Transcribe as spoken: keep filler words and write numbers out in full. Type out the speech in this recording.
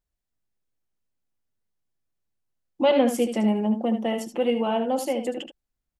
Bueno, sí, teniendo en cuenta eso, pero igual, no sé, yo creo